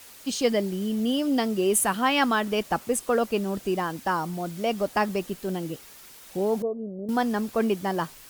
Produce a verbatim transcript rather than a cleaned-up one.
ವಿಷಯದಲ್ಲಿ ನೀವ್ ನಂಗೆ ಸಹಾಯ ಮಾಡ್ದೆ ತಪ್ಪಿಸ್ಕೊಳೋಕೆ ನೋಡ್ತೀರಾ ಅಂತ ಮೊದ್ಲೇ ಗೊತ್ತಾಗ್ಬೇಕಿತ್ತು ನಂಗೆ. ಹೋಗೋಗಿ ನಿಮ್ಮನ್ ನಂಬ್ಕೊಂಡಿದ್ನಲ್ಲ.